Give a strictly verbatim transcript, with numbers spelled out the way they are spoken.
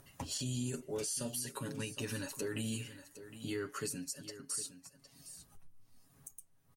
He was subsequently given a thirty-year prison sentence.